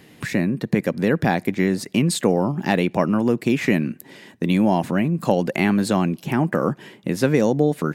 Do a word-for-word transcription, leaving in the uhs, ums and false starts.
to pick up their packages in-store at a partner location. The new offering, called Amazon Counter, is available for